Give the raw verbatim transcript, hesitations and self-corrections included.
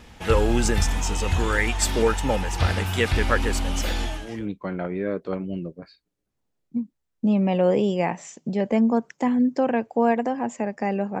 Those instances of great sports moments by the gifted participants. Único en la vida de todo el mundo, pues. Ni me lo digas. Yo tengo tantos recuerdos acerca de los